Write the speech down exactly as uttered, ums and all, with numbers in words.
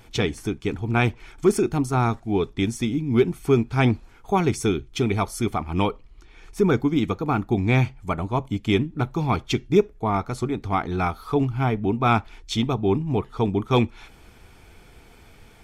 chảy sự kiện hôm nay với sự tham gia của tiến sĩ Nguyễn Phương Thanh, khoa lịch sử, Trường Đại học Sư phạm Hà Nội. Xin mời quý vị và các bạn cùng nghe và đóng góp ý kiến, đặt câu hỏi trực tiếp qua các số điện thoại là không hai bốn ba chín ba bốn một không bốn không